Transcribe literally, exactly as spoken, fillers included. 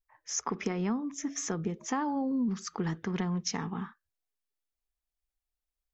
skupiający w sobie całą muskulaturę ciała.